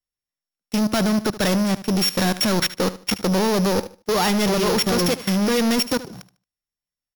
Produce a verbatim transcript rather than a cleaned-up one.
Tým pádom to pre mňa keby stráca už to, čo to bolo, lebo to aj nervy, lebo už proste to je mesto,